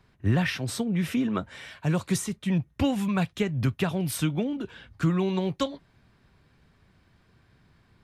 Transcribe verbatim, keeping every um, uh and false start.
la chanson du film, alors que c'est une pauvre maquette de quarante secondes que l'on entend